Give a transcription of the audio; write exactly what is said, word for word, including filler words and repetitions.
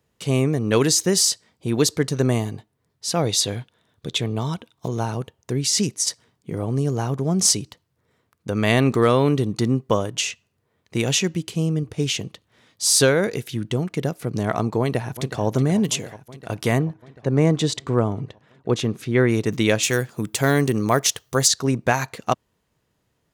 came and noticed this, he whispered to the man, "Sorry, sir, but you're not allowed three seats. You're only allowed one seat." The man groaned and didn't budge. The usher became impatient. "Sir, if you don't get up from there, I'm going to have to call the manager." Again, the man just groaned, which infuriated the usher, who turned and marched briskly back up